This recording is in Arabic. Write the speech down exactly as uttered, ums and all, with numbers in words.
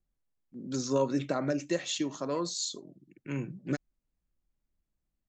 بالظبط، انت عمال تحشي وخلاص و... مم.